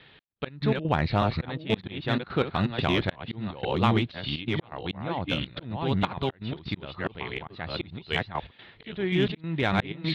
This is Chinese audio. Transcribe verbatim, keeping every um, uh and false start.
本周五晚上是面对向的客场挑战拥有拉维奇、列瓦尔维尼奥等众多大牌球星的河北华夏幸福队。这对于两人